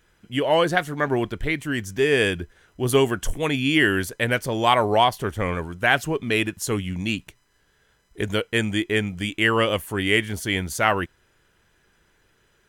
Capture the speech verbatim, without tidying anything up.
You always have to remember what the Patriots did was over twenty years, and that's a lot of roster turnover. That's what made it so unique in the in the in the era of free agency and salary.